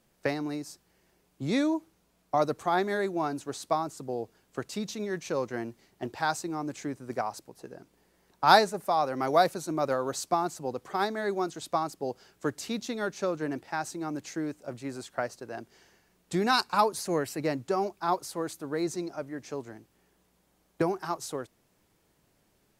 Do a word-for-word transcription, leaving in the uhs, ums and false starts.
families, you are the primary ones responsible for teaching your children and passing on the truth of the gospel to them. I as a father, my wife as a mother are responsible, the primary ones responsible for teaching our children and passing on the truth of Jesus Christ to them. Do not outsource, again, don't outsource the raising of your children. Don't outsource.